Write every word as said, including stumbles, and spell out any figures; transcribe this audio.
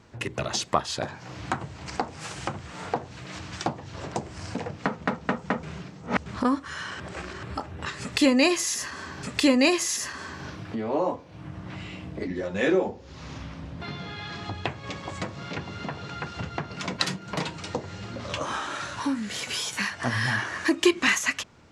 que traspasa. ¿Oh? ¿Quién es? ¿Quién es? Yo, el llanero. Oh, mi vida. Ana. ¿Qué pasa?